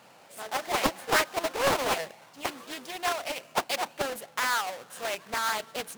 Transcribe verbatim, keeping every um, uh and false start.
Okay, it's not going to go anywhere. You, you do know it, it goes out, like not, it's